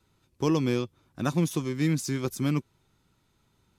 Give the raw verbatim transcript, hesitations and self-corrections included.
פול אומר, אנחנו מסובבים סביב עצמנו